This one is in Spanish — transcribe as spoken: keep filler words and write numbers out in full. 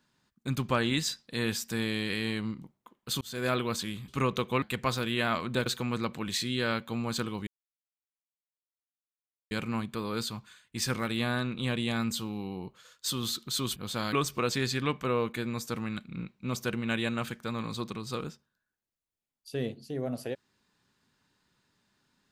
En tu país, este, em, sucede algo así. Protocolo, ¿qué pasaría? Ya ves cómo es la policía, cómo es el gobierno y todo eso. Y cerrarían y harían su, sus, sus, o sea, los, por así decirlo, pero que nos termina, nos terminarían afectando a nosotros, ¿sabes? Sí, sí, bueno, sería